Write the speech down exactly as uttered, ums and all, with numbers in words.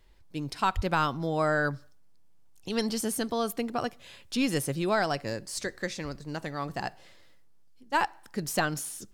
being talked about more. Even just as simple as think about like Jesus. If you are like a strict Christian, with nothing wrong with that, that could sound